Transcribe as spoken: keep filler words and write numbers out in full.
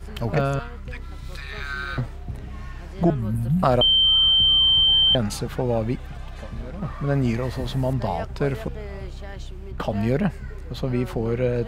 Ok. Uh, Godene er grenser for hva vi kan gjøre, men den gir oss også mandater for hva vi kan gjøre. Så vi får